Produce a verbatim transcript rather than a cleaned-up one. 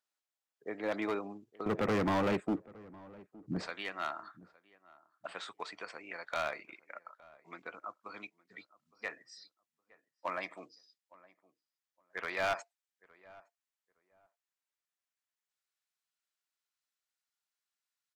Era amigo de un otro perro llamado Laifu. Me salían a, me salían a hacer sus cositas ahí a la calle, a comentar actos delictuales con Laifu. Pero ya, pero ya, pero ya.